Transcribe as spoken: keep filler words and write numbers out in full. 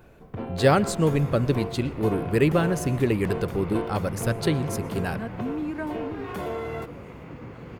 John ஸ்னோவின் பந்துவீச்சில் ஒரு விரைவான சிங்கிளை எடுத்தபோது அவர் சர்ச்சையில் சிக்கினார்.